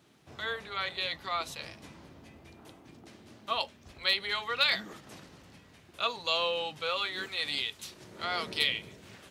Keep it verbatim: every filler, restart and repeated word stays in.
Where do I get across at? Oh, maybe over there. Hello, Bill, you're an idiot. Okay.